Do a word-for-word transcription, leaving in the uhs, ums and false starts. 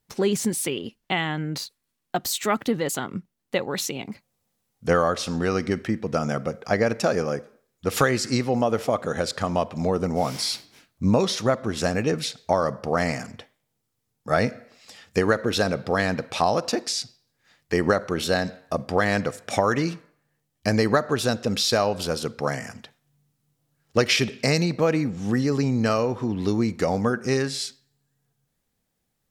complacency and obstructivism that we're seeing. There are some really good people down there, but I got to tell you, like, the phrase evil motherfucker has come up more than once. Most representatives are a brand, right? They represent a brand of politics, they represent a brand of party, and they represent themselves as a brand. Like, should anybody really know who Louis Gohmert is?